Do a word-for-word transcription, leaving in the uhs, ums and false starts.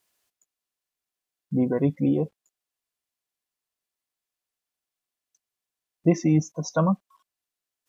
be very clear. This is the stomach.